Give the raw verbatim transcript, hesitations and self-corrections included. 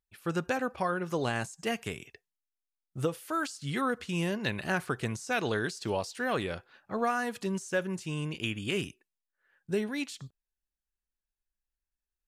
for the better part of the last decade. The first European and African settlers to Australia arrived in seventeen eighty-eight. They reached